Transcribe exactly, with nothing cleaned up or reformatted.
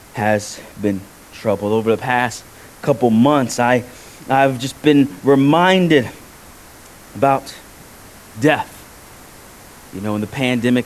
has been troubled. Over the past couple months, I, I've just been reminded about death. You know, when the pandemic